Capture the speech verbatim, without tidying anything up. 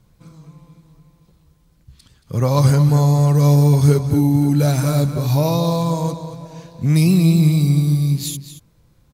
راه ما راه بولهب ها نیست،